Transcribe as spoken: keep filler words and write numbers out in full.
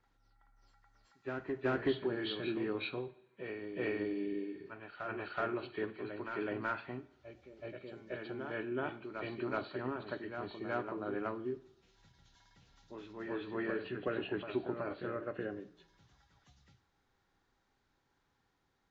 ya que puede ser lioso eh, manejar los tiempos, porque la imagen hay que extenderla en duración hasta que coincida con la del audio. Os voy a, Os voy a decir cuál es el truco para hacerlo rápidamente.